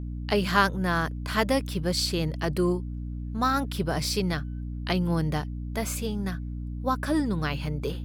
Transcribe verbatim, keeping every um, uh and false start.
ꯑꯩꯍꯥꯛꯅ ꯊꯥꯗꯈꯤꯕ ꯁꯦꯟ ꯑꯗꯨ ꯃꯥꯡꯈꯤꯕ ꯑꯁꯤꯅ ꯑꯩꯉꯣꯟꯗ ꯇꯁꯦꯡꯅ ꯋꯥꯈꯜ ꯅꯨꯡꯉꯥꯏꯍꯟꯗꯦ ꯫